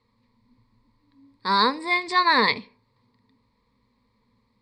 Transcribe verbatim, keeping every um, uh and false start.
安全じゃない。